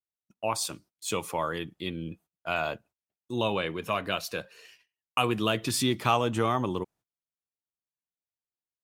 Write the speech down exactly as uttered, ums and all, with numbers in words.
awesome so far in, in uh, low A with Augusta. I would like to see a college arm a little